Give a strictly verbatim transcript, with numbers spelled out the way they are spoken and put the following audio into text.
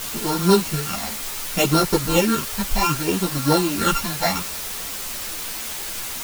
the nation had left a brilliant proposal to the young Russian boss